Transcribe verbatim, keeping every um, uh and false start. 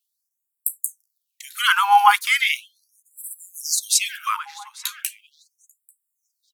Kuna noman wake ne? Sosai kuwa, sosai.